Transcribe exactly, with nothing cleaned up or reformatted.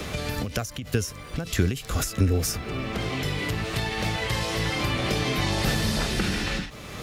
Und das gibt es natürlich kostenlos.